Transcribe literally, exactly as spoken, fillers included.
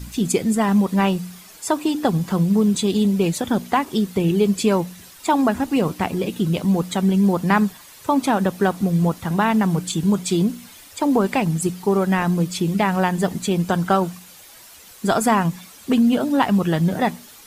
chỉ diễn ra một ngày sau khi Tổng thống Moon Jae-in đề xuất hợp tác y tế liên triều. Trong bài phát biểu tại lễ kỷ niệm một trăm lẻ một năm phong trào độc lập mùng một tháng ba năm một nghìn chín trăm mười chín, trong bối cảnh dịch Corona mười chín đang lan rộng trên toàn cầu. Rõ ràng, Bình Nhưỡng lại một lần nữa đặt